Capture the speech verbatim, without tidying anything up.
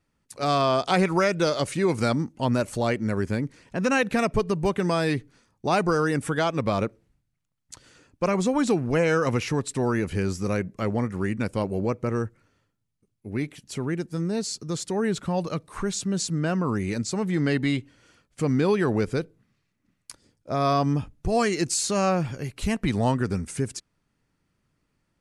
uh, I had read a, a few of them on that flight and everything, and then I had kind of put the book in my library and forgotten about it. But I was always aware of a short story of his that I I wanted to read, and I thought, well, what better week to read it than this? The story is called A Christmas Memory, and some of you may be familiar with it. Um, boy, it's uh, it can't be longer than fifteen.